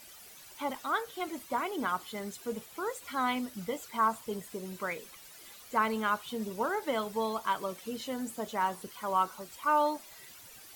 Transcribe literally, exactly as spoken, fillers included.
had on-campus dining options for the first time this past Thanksgiving break. Dining options were available at locations such as the Kellogg Hotel,